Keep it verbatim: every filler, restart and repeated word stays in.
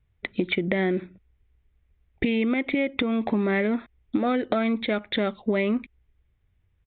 icudan. Pii ma tye tung kumalo mol ony cokcok weng